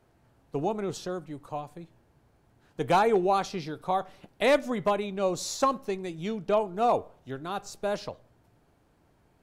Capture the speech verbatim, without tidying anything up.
the woman who served you coffee, the guy who washes your car. Everybody knows something that you don't know. You're not special.